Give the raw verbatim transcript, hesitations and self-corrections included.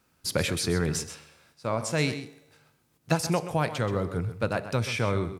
special series. So I'd say that's not quite Joe Rogan, but that does show